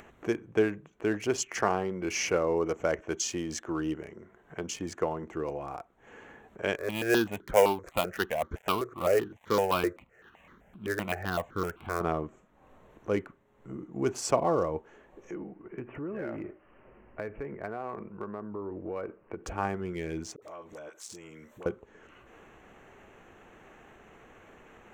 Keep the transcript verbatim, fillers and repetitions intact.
they're they're just trying to show the fact that she's grieving and she's going through a lot. And it is a Tove-centric episode, right? So, like, you're going to have her kind of, like, with sorrow, it, it's really, yeah. I think, and I don't remember what the timing is of that scene, but